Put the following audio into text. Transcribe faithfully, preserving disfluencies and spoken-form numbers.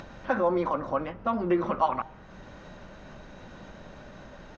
ถ้าเกิดว่ามีขนขนเนี่ยต้องดึงขนออกหน่อย